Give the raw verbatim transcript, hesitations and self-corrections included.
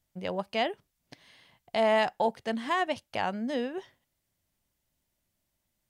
jag åker. Eh, och den här veckan nu